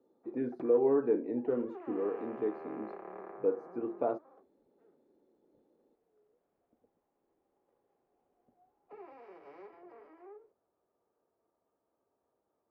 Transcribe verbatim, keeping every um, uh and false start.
It is slower than intramuscular injections, but still fast.